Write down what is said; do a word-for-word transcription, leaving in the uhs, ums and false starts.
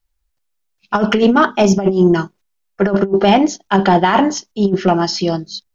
El clima és benigne, però propens a cadarns i inflamacions.